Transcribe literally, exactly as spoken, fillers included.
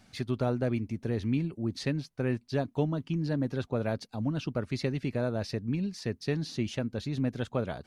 total de vint-i-tres mil vuit-cents tretze coma quinze metres quadrats amb una superfície edificada de set mil set-cents seixanta-sis metres quadrats.